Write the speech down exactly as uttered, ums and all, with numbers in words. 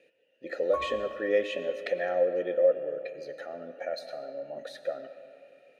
The collection or creation of canal-related artwork is a common pastime amongst Ghana.